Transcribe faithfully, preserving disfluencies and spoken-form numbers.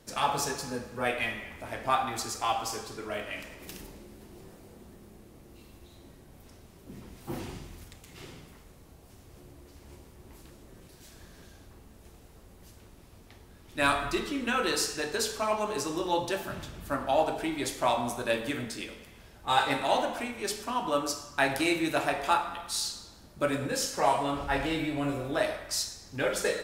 It's opposite to the right angle. The hypotenuse is opposite to the right angle. Now, did you notice that this problem is a little different from all the previous problems that I've given to you? Uh, in all the previous problems, I gave you the hypotenuse. But in this problem, I gave you one of the legs. Notice that